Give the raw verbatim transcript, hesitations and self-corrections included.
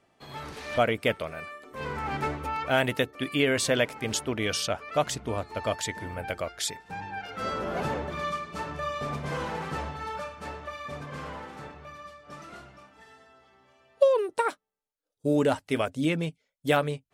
Kari Ketonen. Äänitetty Ear Selectin studiossa kaksituhattakaksikymmentäkaksi. Unta! Huudahtivat Jemi, Jami